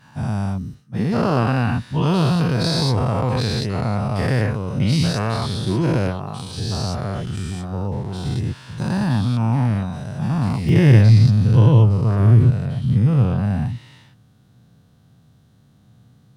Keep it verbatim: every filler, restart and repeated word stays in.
Ähm, mitä saattaa kertoa, mistä saisi olisi tän on pieni